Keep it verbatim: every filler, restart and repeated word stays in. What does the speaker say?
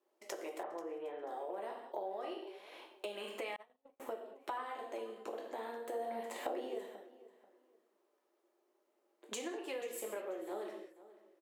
esto que estamos viviendo ahora, hoy, en este año, fue parte importante de nuestra vida. Yo no me quiero ir siempre por el dolor.